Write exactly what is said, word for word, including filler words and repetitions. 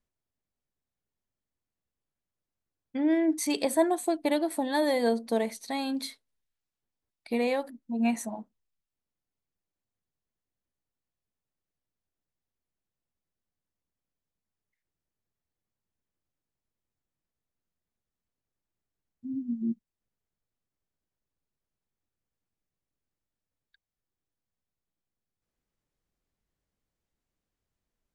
Mm, sí, esa no fue, creo que fue en la de Doctor Strange. Creo que fue en eso. Mm.